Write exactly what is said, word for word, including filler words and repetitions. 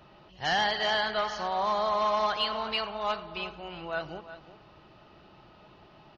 هذا بصائر من ربكم وهدى